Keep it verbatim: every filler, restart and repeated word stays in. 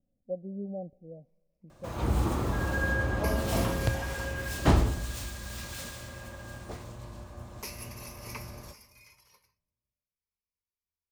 What do you want here?